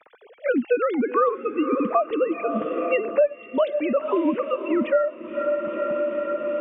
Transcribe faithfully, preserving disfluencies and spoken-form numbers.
Considering the growth of the human population, insects might be the food of the future.